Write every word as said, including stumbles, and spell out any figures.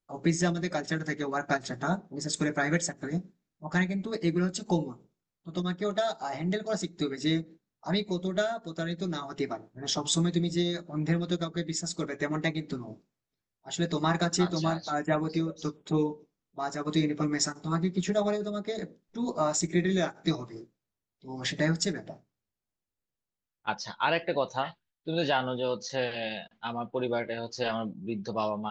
অফিসে আমাদের কালচারটা থাকে, ওয়ার্ক কালচারটা, বিশেষ করে প্রাইভেট সেক্টরে, ওখানে কিন্তু এগুলো হচ্ছে কমন। তো তোমাকে ওটা হ্যান্ডেল করা শিখতে হবে যে আমি কতটা প্রতারিত না হতে পারি। মানে সবসময় তুমি যে অন্ধের মতো কাউকে বিশ্বাস করবে তেমনটা কিন্তু নয়। আসলে তোমার কাছে আচ্ছা তোমার আচ্ছা। আহ, যাবতীয় তথ্য বা যাবতীয় ইনফরমেশন তোমাকে কিছুটা হলেও তোমাকে একটু সিক্রেটলি রাখতে হবে। তো সেটাই হচ্ছে ব্যাপার। আচ্ছা, আর একটা কথা, তুমি তো জানো যে হচ্ছে আমার পরিবারটা হচ্ছে আমার বৃদ্ধ বাবা মা